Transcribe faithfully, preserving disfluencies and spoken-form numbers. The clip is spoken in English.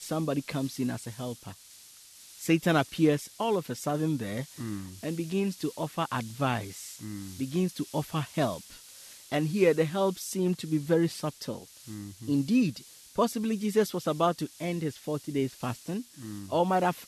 somebody comes in as a helper. Satan appears all of a sudden there mm. and begins to offer advice, mm. begins to offer help. And here the help seemed to be very subtle. Mm-hmm. Indeed, possibly Jesus was about to end his forty days fasting, mm. or might have